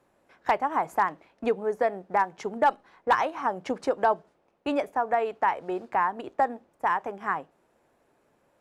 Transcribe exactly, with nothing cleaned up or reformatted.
Khai thác hải sản, nhiều ngư dân đang trúng đậm, lãi hàng chục triệu đồng. Ghi nhận sau đây tại bến cá Mỹ Tân, xã Thanh Hải.